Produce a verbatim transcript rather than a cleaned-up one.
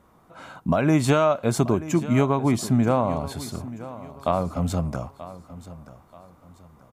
말레이시아에서도 쭉 이어가고 있습니다. 하셨어. 아유, 감사합니다.